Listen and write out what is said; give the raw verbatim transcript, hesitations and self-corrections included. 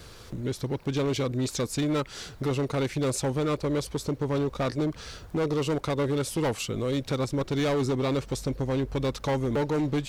Jest to odpowiedzialność administracyjna, grożą kary finansowe, natomiast w postępowaniu karnym no, grożą kary o wiele surowsze. No i teraz materiały zebrane w postępowaniu podatkowym mogą być